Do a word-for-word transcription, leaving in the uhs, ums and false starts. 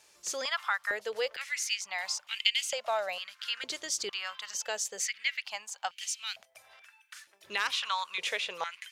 Selena Parker, the W I C overseas nurse on N S A Bahrain, came into the studio to discuss the significance of this month. National Nutrition Month